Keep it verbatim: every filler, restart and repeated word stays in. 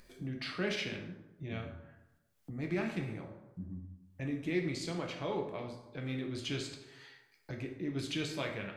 nutrition, you know, maybe I can heal. Mm-hmm. And it gave me so much hope. I was, I mean, it was just, it was just like an